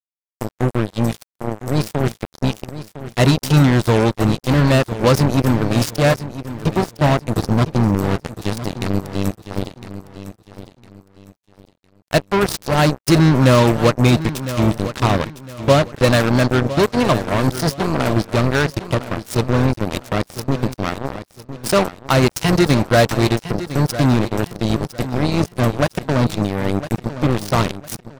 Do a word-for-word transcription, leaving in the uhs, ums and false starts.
overused resource depleted. At eighteen years old, when the internet wasn't even released yet, people thought it was nothing more than just a young teen. At first, I didn't know what major to choose in college, but then I remembered building an alarm system when I was younger to catch my siblings when they tried to sneak into my room. So I attended and graduated from Princeton University with degrees in electrical engineering and computer science.